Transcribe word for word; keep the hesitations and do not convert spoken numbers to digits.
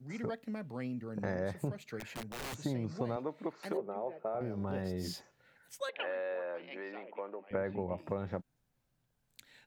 redirecting my brain during moments of frustration. Sim, não sou nada profissional, sabe? Mas é, de vez em quando eu pego a prancha.